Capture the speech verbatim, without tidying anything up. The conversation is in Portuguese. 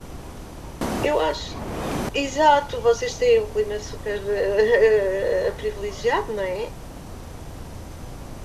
Eu acho, exato, vocês têm um clima super uh, uh, privilegiado, não é?